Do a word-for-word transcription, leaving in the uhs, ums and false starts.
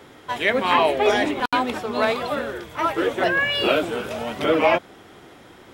Jim Hall. Let's move on.